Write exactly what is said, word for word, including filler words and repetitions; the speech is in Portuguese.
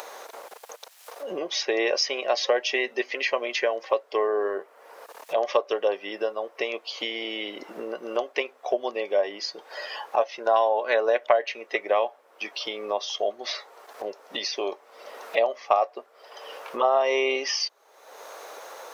Não sei, assim, a sorte definitivamente é um fator, é um fator da vida, não tenho que, não tem como negar isso, afinal ela é parte integral de quem nós somos, isso é um fato, mas